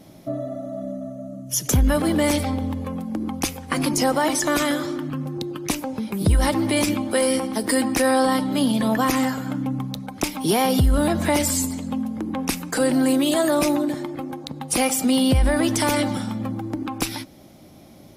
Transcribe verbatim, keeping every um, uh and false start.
September we met, I could tell by your smile. You hadn't been with a good girl like me in a while. Yeah, you were impressed, couldn't leave me alone. Text me every time